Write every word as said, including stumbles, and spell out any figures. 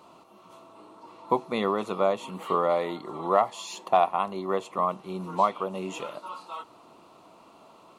Book me a reservation for a Rush Tahani restaurant in Micronesia.